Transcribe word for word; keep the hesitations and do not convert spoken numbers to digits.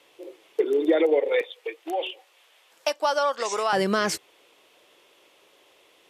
pero un diálogo respetuoso. Ecuador logró además